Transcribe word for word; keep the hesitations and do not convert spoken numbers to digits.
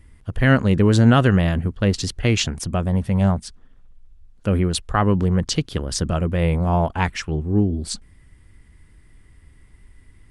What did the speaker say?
Apparently, there was another man who placed his patients above anything else, though he was probably meticulous about obeying all actual rules.